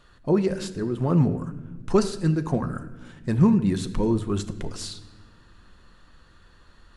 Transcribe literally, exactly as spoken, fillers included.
Oh yes, there was one more, Puss in the Corner. And whom do you suppose was the puss?